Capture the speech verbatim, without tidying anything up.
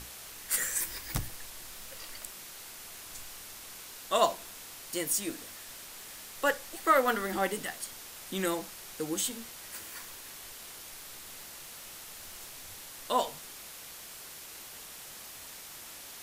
Oh, didn't see you there. But you're probably wondering how I did that. You know, the whooshing. Oh.